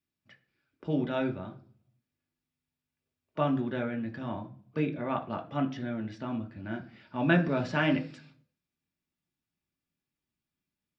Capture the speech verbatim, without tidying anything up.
pulled over, bundled her in the car, beat her up, like punching her in the stomach and that. I remember her saying it.